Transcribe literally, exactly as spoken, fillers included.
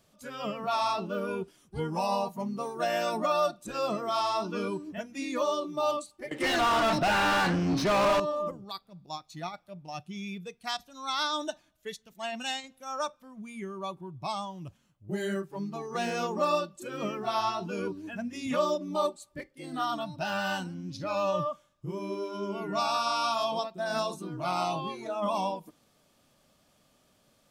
Tooraloo. We're all from the railroad, Tooraloo, and the old moke's picking on a banjo. Rock-a-block, chock-a-block, heave the capstan round, fish the flaming anchor up, for we are outward bound. We're from the railroad, Tooraloo, and the old moke's picking on a banjo. Hoorah, what the hell's the row? We are all from